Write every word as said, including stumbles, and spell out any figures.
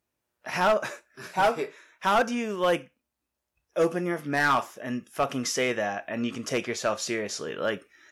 How how how do you like open your mouth and fucking say that and you can take yourself seriously? Like